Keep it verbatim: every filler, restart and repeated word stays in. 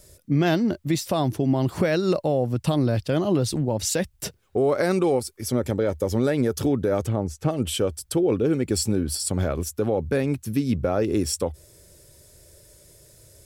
Men visst fan får man skäll av tandläkaren alldeles oavsett. Och ändå, som jag kan berätta, som länge trodde att hans tandkött tålde hur mycket snus som helst. Det var Bengt Wiberg i Stockholm.